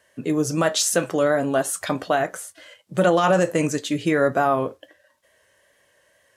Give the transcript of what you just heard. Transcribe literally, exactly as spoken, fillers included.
It was much simpler and less complex. But a lot of the things that you hear about